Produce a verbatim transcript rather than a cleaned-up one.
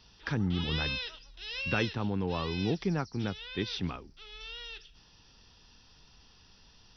間にもなり、抱いた者は動けなくなってしまう。